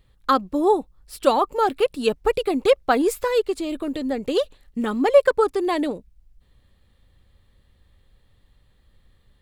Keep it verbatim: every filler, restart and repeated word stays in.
అబ్బో! Stock market ఎప్పటికంటే పై స్థాయికి చేరుకుంటుందంటే నమ్మలేకపోతున్నాను.